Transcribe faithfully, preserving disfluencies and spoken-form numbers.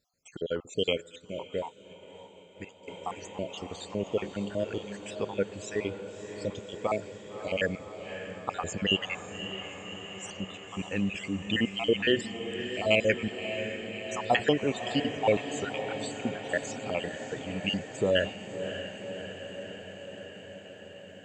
So it's not got as much of a snowflake on there, but still hope to see something like that. Um, as maybe some industry do nowadays. Um, so I think there's key points that I've seen that you need to